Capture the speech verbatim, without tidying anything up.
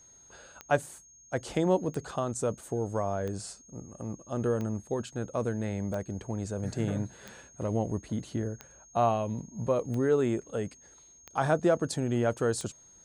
I've, I came up with the concept for Rise un, under an unfortunate other name back in twenty seventeen that I won't repeat here. Um, but really, like, I had the opportunity after I started